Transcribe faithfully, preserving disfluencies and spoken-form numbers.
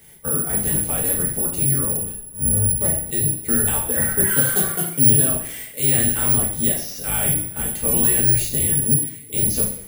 are identified every fourteen-year-old mm-hmm. right. in, in, out there, you know. And I'm like, yes, I, I totally understand. Mm-hmm. And so